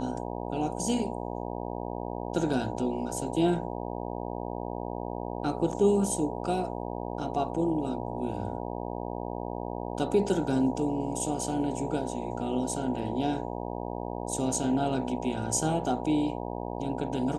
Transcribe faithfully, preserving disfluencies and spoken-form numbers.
Kalau aku sih tergantung, maksudnya aku tuh suka apapun lagu ya, tapi tergantung suasana juga sih. Kalau seandainya suasana lagi biasa tapi yang kedenger